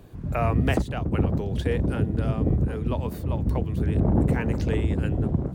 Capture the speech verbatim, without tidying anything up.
um, messed up when I bought it, and um, there were a lot of lot of problems with it mechanically, and